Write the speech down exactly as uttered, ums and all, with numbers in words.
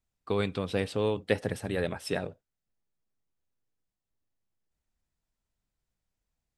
co- Entonces eso te estresaría demasiado.